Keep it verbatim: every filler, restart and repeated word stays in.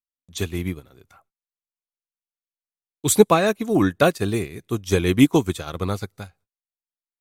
जलेबी बना देता। उसने पाया कि वो उल्टा चले तो जलेबी को विचार बना सकता है।